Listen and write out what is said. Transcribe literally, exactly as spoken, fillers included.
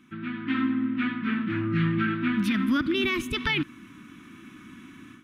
जब वो अपने रास्ते पर